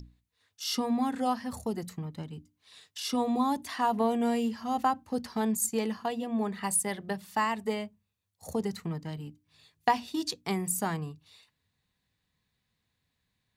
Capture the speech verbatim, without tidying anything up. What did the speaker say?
شما راه خودتونو دارید. شما توانایی ها و پتانسیل های منحصر به فرد خودتونو دارید و هیچ انسانی